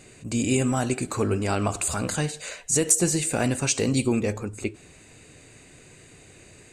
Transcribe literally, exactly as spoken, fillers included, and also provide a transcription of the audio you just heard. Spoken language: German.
Die ehemalige Kolonialmacht Frankreich setzte sich für eine Verständigung der Konfliktparteien